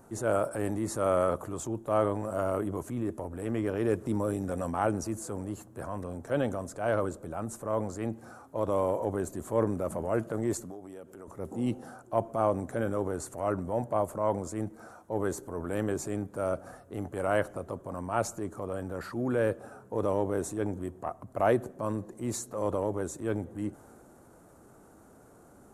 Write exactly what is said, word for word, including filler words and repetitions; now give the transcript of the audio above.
In dieser Klausurtagung äh, über viele Probleme geredet, die wir in der normalen Sitzung nicht behandeln können. Ganz gleich, ob es Bilanzfragen sind oder ob es die Form der Verwaltung ist, wo wir Bürokratie abbauen können, ob es vor allem Wohnbaufragen sind, ob es Probleme sind äh, im Bereich der Toponomastik oder in der Schule oder ob es irgendwie Breitband ist oder ob es irgendwie